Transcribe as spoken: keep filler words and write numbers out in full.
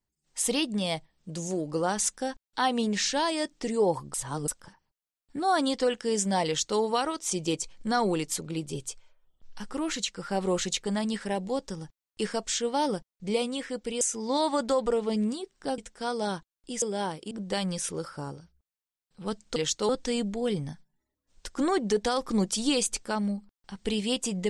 Средняя — двуглазка, а меньшая — трехглазка. Но они только и знали, что у ворот сидеть, на улицу глядеть. А крошечка-хаврошечка на них работала, их обшивала, для них и при слова доброго никак ткала, и сла, и гда не слыхала. Вот то ли что-то и больно. Ткнуть да толкнуть есть кому, а приветить да